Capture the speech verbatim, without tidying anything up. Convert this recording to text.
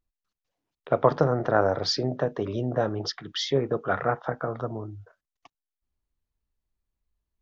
La porta d'entrada al recinte té llinda amb inscripció i doble ràfec al damunt.